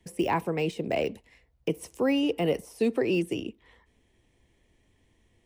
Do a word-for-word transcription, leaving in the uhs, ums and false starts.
It's the Affirmation Babe. It's free and it's super easy.